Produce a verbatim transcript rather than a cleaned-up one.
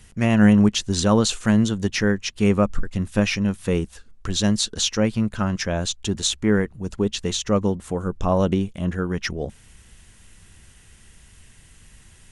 manner in which the zealous friends of the Church gave up her confession of faith presents a striking contrast to the spirit with which they struggled for her polity and her ritual.